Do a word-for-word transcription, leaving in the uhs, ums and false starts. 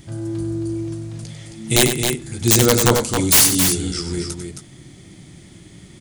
Et le deuxième accord qui est aussi joué.